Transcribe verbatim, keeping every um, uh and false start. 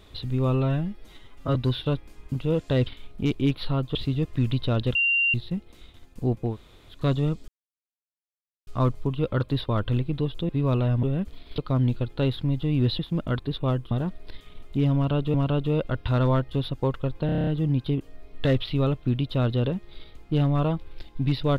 S B वाला है, और दूसरा जो है टाइप, ये एक साथ जो सी जो पी डी चार्जर से वो पोर्ट, उसका जो है आउटपुट जो अड़तीस वाट है। लेकिन दोस्तों भी वाला है जो है तो काम नहीं करता। इसमें जो यूएसबी इसमें अड़तीस वाट हमारा, ये हमारा जो हमारा जो है अट्ठारह वाट जो सपोर्ट करता है। जो नीचे टाइप सी वाला पीडी चार्जर है ये हमारा बीस वाट